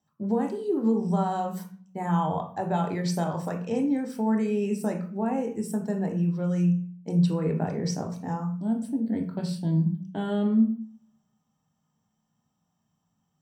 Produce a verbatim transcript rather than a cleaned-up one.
What do you love now about yourself? Like in your forties, like what is something that you really enjoy about yourself now? That's a great question. Um,